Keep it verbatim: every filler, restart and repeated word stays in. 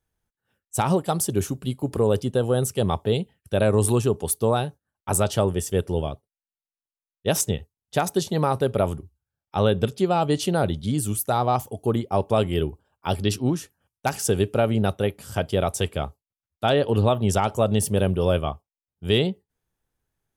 Sáhl kamsi do šuplíku pro letité vojenské mapy, které rozložil po stole a začal vysvětlovat. Jasně, částečně máte pravdu, ale drtivá většina lidí zůstává v okolí Alplagiru a když už, tak se vypraví na trek k chatě Raceka. Ta je od hlavní základny směrem doleva. Vy?